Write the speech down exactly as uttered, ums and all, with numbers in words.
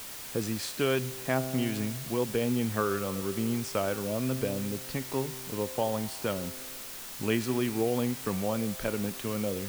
As he stood, half musing, Will Banion heard on the ravine side around the bend the tinkle of a falling stone, lazily rolling from one impediment to another.